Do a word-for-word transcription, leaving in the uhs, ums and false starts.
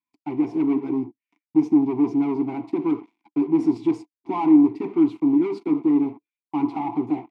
I guess everybody listening to this knows about TIPPER, but this is just plotting the TIPPERs from the O scope data on top of that